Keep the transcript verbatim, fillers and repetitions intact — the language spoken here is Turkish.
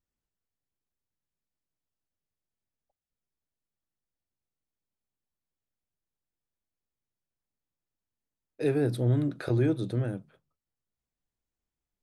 Evet, onun kalıyordu değil mi hep?